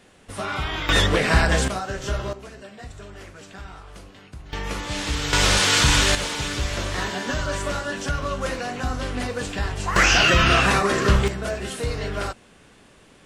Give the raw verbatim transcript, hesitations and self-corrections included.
We had a spot of trouble with the next door neighbor's car. And another spot of trouble with another neighbor's cat. I don't know how he's looking, but he's feeling rough.